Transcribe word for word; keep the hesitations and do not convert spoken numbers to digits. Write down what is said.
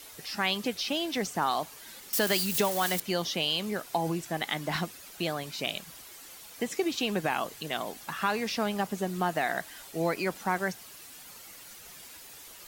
trying to change yourself so that you don't want to feel shame, you're always going to end up feeling shame. This could be shame about, you know, how you're showing up as a mother or your progress